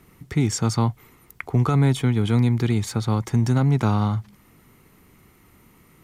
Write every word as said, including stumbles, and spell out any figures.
옆에 있어서 공감해줄 요정님들이 있어서 든든합니다.